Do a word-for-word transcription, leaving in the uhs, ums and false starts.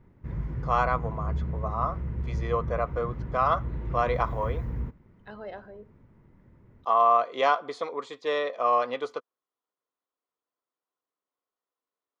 Klára Vomáčková, fyzioterapeutka. Klári, ahoj. Ahoj, ahoj. Uh, ja by som určite uh, nedostatok